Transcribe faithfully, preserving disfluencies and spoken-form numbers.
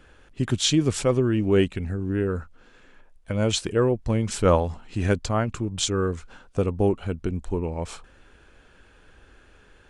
He could see the feathery wake in her rear, and as the aeroplane fell, he had time to observe that a boat had been put off.